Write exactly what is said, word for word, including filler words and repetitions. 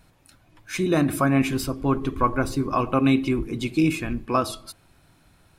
She lent financial support to Progressive Alternative Education Plus.